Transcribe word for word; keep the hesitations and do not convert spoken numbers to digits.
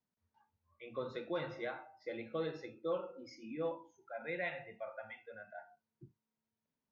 En consecuencia, se alejó del sector y siguió su carrera en el departamento natal.